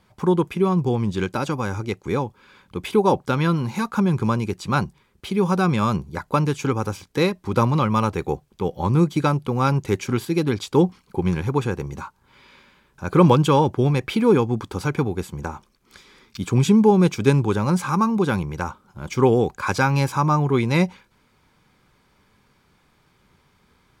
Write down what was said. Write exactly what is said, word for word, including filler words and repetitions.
프로도 필요한 보험인지를 따져봐야 하겠고요. 또 필요가 없다면 해약하면 그만이겠지만 필요하다면 약관 대출을 받았을 때 부담은 얼마나 되고 또 어느 기간 동안 대출을 쓰게 될지도 고민을 해보셔야 됩니다. 아, 그럼 먼저 보험의 필요 여부부터 살펴보겠습니다. 이 종신보험의 주된 보장은 사망보장입니다. 아, 주로 가장의 사망으로 인해